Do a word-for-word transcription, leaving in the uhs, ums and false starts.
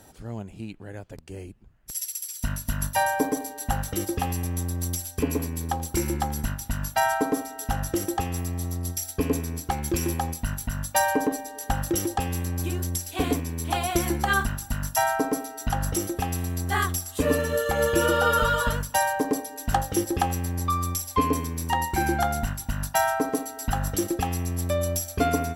Throwing heat right out the gate. You can't handle the truth.